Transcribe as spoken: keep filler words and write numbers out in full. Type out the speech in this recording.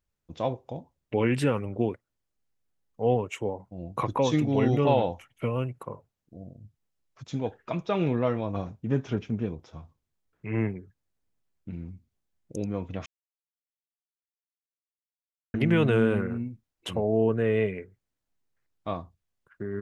짜볼까? 멀지 않은 곳. 어, 좋아. 어, 그 가까워도 멀면 친구가, 불편하니까. 어, 그 친구가 깜짝 놀랄 만한 이벤트를 준비해 놓자. 음. 음, 오면 그냥, 아니면은 음, 음, 전에 아, 그